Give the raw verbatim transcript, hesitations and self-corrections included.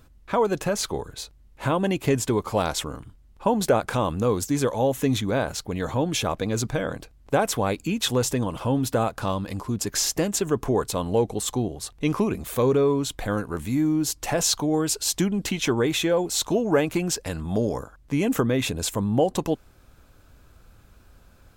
How are the test scores? How many kids to a classroom? Homes dot com knows these are all things you ask when you're home shopping as a parent. That's why each listing on Homes dot com includes extensive reports on local schools, including photos, parent reviews, test scores, student-teacher ratio, school rankings, and more. The information is from multiple